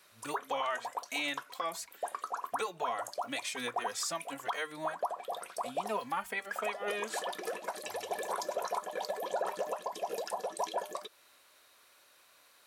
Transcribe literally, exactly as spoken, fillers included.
Built Bar and Puffs. Built Bar, make sure that there is something for everyone. And you know what my favorite flavor is?